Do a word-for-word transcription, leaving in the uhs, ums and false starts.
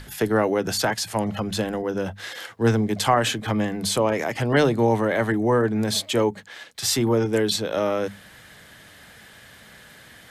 figure out where the saxophone comes in or where the rhythm guitar should come in. So I, I can really go over every word in this joke to see whether there's a